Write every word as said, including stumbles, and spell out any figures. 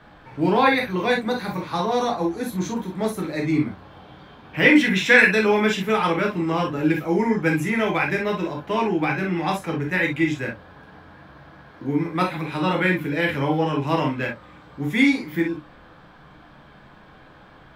ورايح لغايه متحف الحضاره او اسم شرطه مصر القديمه. هيمشي في الشارع ده اللي هو ماشي فيه العربيات النهارده، اللي في اوله البنزينه وبعدين نادي الابطال وبعدين المعسكر بتاع الجيش ده، ومتحف الحضاره باين في الاخر اهو ورا الهرم ده. وفي في ال...